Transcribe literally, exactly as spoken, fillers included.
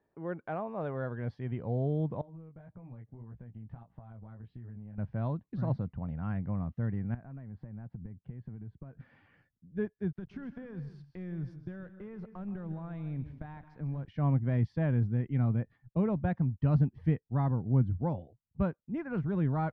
we're I don't know that we're ever going to see the old Odell Beckham, like we were thinking top five wide receiver in the N F L. He's right. also twenty-nine, going on thirty, and that, I'm not even saying that's a big case of it. Is, but the, the the truth is, is there is underlying facts in what Sean McVay said is that, you know, that Odell Beckham doesn't fit Robert Woods' role, but neither does really Ro-